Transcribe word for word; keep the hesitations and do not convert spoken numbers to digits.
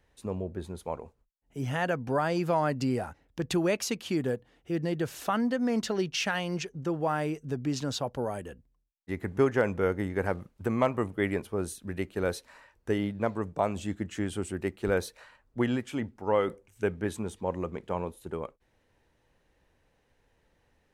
It's no more business model. He had a brave idea, but to execute it, he would need to fundamentally change the way the business operated. You could build your own burger. You could have the number of ingredients was ridiculous. The number of buns you could choose was ridiculous. We literally broke the business model of McDonald's to do it.